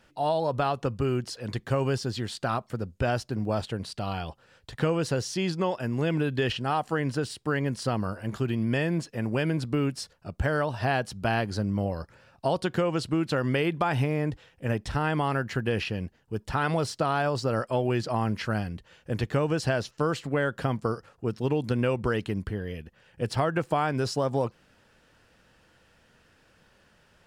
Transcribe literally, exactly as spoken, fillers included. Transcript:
all about the boots, and Tecovas is your stop for the best in Western style. Tecovas has seasonal and limited edition offerings this spring and summer, including men's and women's boots, apparel, hats, bags, and more. All Tecovas boots are made by hand in a time-honored tradition with timeless styles that are always on trend. And Tecovas has first wear comfort with little to no break-in period. It's hard to find this level of